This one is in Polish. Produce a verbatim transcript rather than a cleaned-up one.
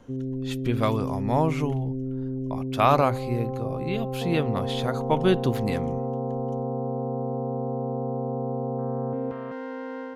Śpiewały o morzu, o czarach jego i o przyjemnościach pobytu w niem.